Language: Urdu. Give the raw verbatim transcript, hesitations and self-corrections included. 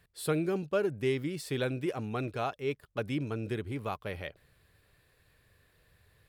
سنگم پر دیوی سیللندی امّن کا ایک قدیم مندر بھی واقع ہے۔